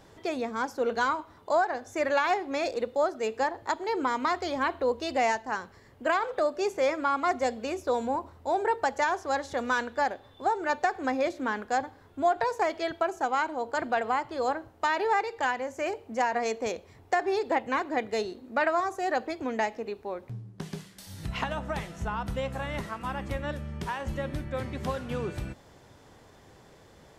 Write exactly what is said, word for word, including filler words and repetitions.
के यहाँ सुलगांव और सिरलाय में रिपोर्ट देकर अपने मामा के यहाँ टोकी गया था। ग्राम टोकी से मामा जगदीश सोमो उम्र पचास वर्ष मानकर व मृतक महेश मानकर मोटरसाइकिल पर सवार होकर बड़वा की ओर पारिवारिक कार्य से जा रहे थे, तभी घटना घट गई। बड़वा से रफीक मुंडा की रिपोर्ट। हेलो फ्रेंड्स, आप देख रहे हैं हमारा channel S W twenty four news.